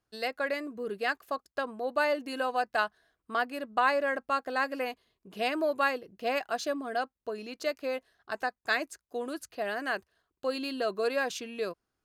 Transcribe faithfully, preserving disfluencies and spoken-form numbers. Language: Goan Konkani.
दादले कडेन भुरग्यांक फकत मोबायल दिलो वता मागीर बाय रडपाक लागलें घे मोबायल घे अशें म्हणप पयलींचे खेळ आतां कांयच कोणूच खेळनात पयलीं लगोऱ्यो आशिल्ल्यो